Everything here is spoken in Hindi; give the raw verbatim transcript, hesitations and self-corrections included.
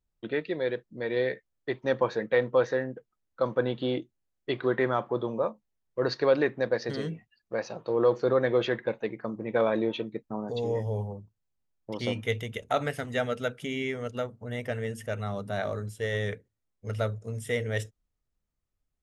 के कि मेरे मेरे इतने परसेंट टेन परसेंट कंपनी की इक्विटी में आपको दूंगा और उसके बदले इतने पैसे चाहिए वैसा। तो वो लोग फिर वो नेगोशिएट करते हैं कि कंपनी का वैल्यूएशन कितना होना चाहिए ओहो हो वो सब। ठीक है ठीक है, अब मैं समझा। मतलब कि मतलब उन्हें कन्विंस करना होता है और उनसे मतलब उनसे इन्वेस्ट